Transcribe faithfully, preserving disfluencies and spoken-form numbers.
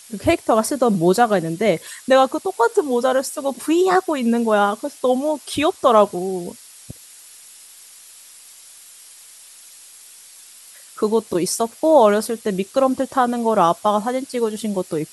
그 캐릭터가 쓰던 모자가 있는데 내가 그 똑같은 모자를 쓰고 브이 하고 있는 거야. 그래서 너무 귀엽더라고. 그것도 있었고 어렸을 때 미끄럼틀 타는 거를 아빠가 사진 찍어주신 것도 있고